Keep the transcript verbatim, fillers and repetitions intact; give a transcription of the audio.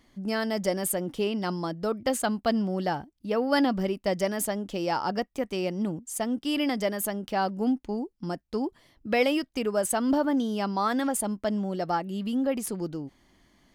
ವಿಜ್ಞಾನ ಜನಸಂಖ್ಯೆ ನಮ್ಮ ದೊಡ್ಡ ಸಂಪನ್ಮೂಲ ಯೌವ್ವನಭರಿತ ಜನಸಂಖ್ಯೆಯ ಅಗತ್ಯತೆಯನ್ನು ಸಂಕೀರ್ಣ ಜನಸಂಖ್ಯಾ ಗುಂಪು ಮತ್ತು ಬೆಳೆಯುತ್ತಿರುವ ಸಂಭವನೀಯ ಮಾನವ ಸಂಪನ್ಮೂಲವಾಗಿ ವಿಂಗಡಿಸುವುದು.